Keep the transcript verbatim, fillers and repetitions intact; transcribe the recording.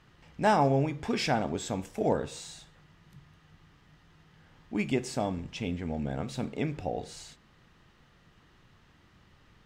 Now, when we push on it with some force, we get some change in momentum, some impulse.